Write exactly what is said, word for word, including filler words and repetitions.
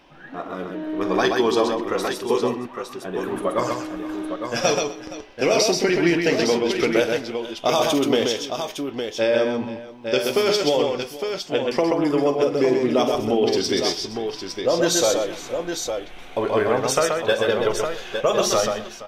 And when the light goes out, you press the button, and it comes back on. There are some pretty weird things about this printer. I have to admit. I have to admit. Um, the first one, the first one, and probably the one that made me laugh the most is this. On this side, on this side, on this side, on the side, on the side.